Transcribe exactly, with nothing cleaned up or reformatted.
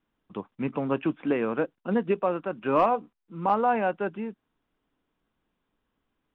또 미동다 주츠래요래. 아니 디파다 드라 말라야다지